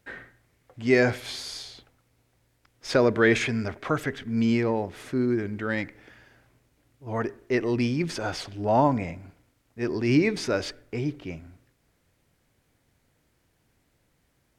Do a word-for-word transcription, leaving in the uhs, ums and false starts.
gifts, celebration, the perfect meal, food and drink. Lord, it leaves us longing. It leaves us aching